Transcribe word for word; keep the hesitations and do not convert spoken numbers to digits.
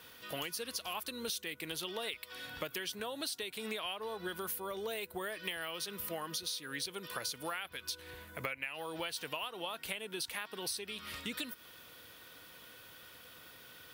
points that it's often mistaken as a lake, but there's no mistaking the Ottawa River for a lake where it narrows and forms a series of impressive rapids. About an hour west of Ottawa, Canada's capital city, you can